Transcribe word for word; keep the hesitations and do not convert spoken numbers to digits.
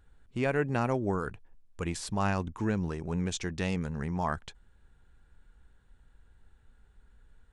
He uttered not a word, but he smiled grimly when Mister Damon remarked,